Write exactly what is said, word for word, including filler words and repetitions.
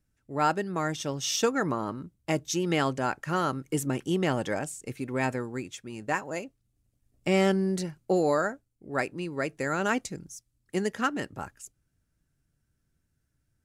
Robin Marshall Sugar Mom at gmail dot com is my email address if you'd rather reach me that way. And or write me right there on iTunes in the comment box.